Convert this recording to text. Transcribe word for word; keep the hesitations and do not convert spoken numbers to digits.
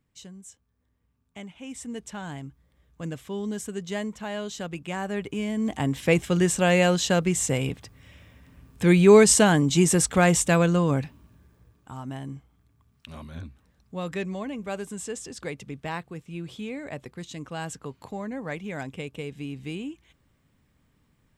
and hasten the time when the fullness of the Gentiles shall be gathered in and faithful Israel shall be saved. Through your Son, Jesus Christ our Lord. Amen. Amen. Well, good morning, brothers and sisters. Great to be back with you here at the Christian Classical Corner right here on K K V V.